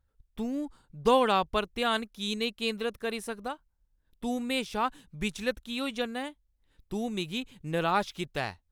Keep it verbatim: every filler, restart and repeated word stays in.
तूं दौड़ा पर ध्यान की नेईं केंदरत करी सकदा? तूं म्हेशा विचलत की होई जन्ना ऐं? तूं मिगी निराश कीता ऐ।